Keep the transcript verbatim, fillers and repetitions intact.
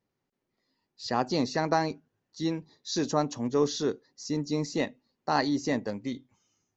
辖境相当今四川崇州市新津县、大邑县等地。